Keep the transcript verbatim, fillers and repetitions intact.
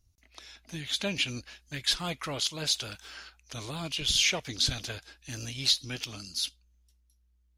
The extension makes High Cross Leicester the largest shopping centre in the East Midlands.